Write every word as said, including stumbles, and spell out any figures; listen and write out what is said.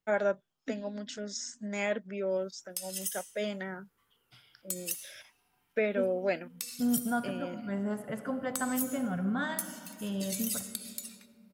La verdad, tengo muchos nervios, tengo mucha pena, eh, Es- pero bueno, mm, No te eh, preocupes, es, es completamente normal. eh, es importante.